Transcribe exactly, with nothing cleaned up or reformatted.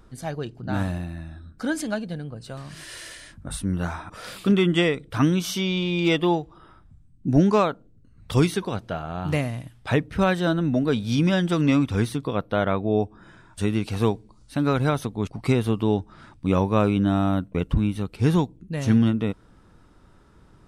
살고 있구나. 네. 그런 생각이 드는 거죠. 맞습니다. 근데 이제 당시에도 뭔가 더 있을 것 같다. 네. 발표하지 않은 뭔가 이면적 내용이 더 있을 것 같다라고 저희들이 계속 생각을 해왔었고 국회에서도 뭐 여가위나 외통위에서 계속 네. 질문했는데